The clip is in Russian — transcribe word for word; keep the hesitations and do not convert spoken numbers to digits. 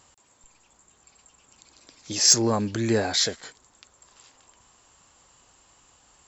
ислам бляшек